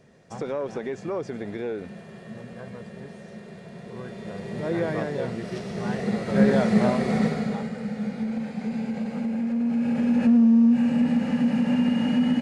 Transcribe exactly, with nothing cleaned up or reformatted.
Bist du raus, da geht's los mit den Grillen. Ja, ja, ja, ja. Ja, ja, ja.